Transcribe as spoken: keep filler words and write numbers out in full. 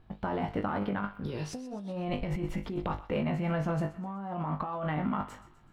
tai lehtitaikina yes. uuniin ja sitten se kipattiin ja siinä oli sellaiset maailman kauneimmat